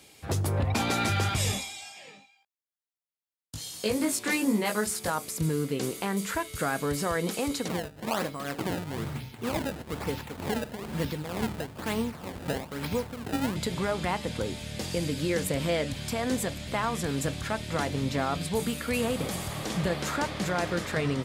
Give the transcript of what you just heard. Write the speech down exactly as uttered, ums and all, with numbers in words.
Industry never stops moving, and truck drivers are an integral part of our economy. In order for this to penetrate, the demand for trained truck drivers will continue to grow rapidly. In the years ahead, tens of thousands of truck driving jobs will be created. The Truck Driver Training